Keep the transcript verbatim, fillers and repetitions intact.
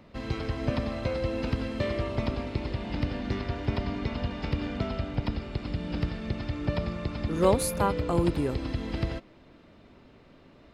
Rostock Audio